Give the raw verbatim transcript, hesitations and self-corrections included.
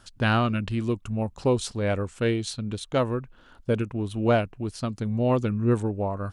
down, and he looked more closely at her face and discovered that it was wet with something more than river water.